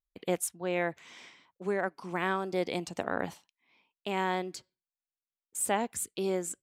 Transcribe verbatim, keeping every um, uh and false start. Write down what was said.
It's where we're grounded into the earth. And sex is